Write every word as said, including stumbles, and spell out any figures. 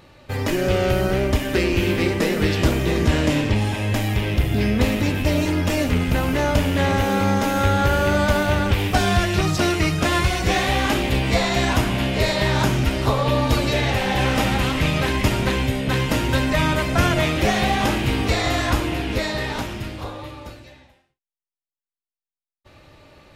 Good baby, there is no denying. You may be thinking, no, no, no, but you should be crying, yeah, yeah, yeah, oh yeah, no, no, no, no doubt about it, yeah, yeah, yeah, oh yeah.